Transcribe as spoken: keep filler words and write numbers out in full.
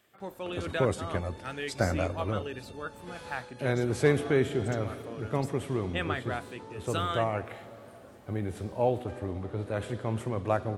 Of course you cannot stand out alone. And in the same space you have the conference room, which is sort of dark. I mean, it's an altered room because it actually comes from a black and